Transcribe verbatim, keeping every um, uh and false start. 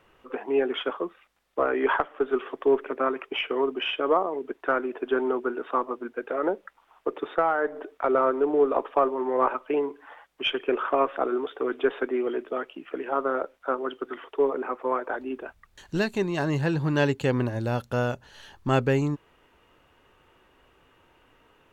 ذهنية للشخص، ويحفز الفطور كذلك بالشعور بالشبع وبالتالي تجنب الإصابة بالبدانة، وتساعد على نمو الأطفال والمراهقين بشكل خاص على المستوى الجسدي والإدراكي، فلهذا وجبة الفطور لها فوائد عديدة. لكن يعني هل هنالك من علاقة ما بين